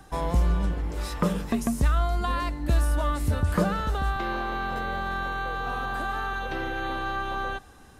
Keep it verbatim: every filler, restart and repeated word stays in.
They sound like a swan, so come on.